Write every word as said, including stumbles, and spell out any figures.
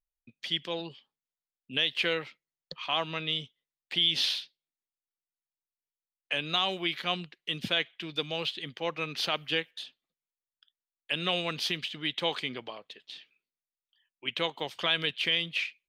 people, nature, harmony, peace. And now we come, in fact, to the most important subject, and no one seems to be talking about it. We talk of climate change,